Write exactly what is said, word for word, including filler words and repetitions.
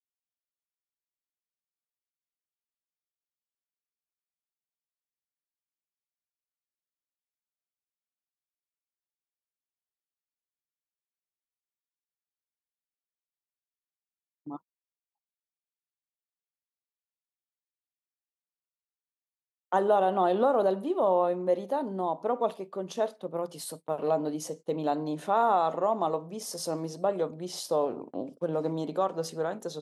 Ma allora no, il loro dal vivo in verità no, però qualche concerto, però ti sto parlando di settemila anni fa, a Roma l'ho visto, se non mi sbaglio ho visto, quello che mi ricordo sicuramente